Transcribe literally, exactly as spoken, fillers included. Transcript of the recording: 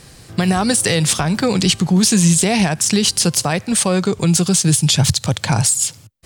Mein Name ist Ellen Franke und ich begrüße Sie sehr herzlich zur zweiten Folge unseres Wissenschaftspodcasts.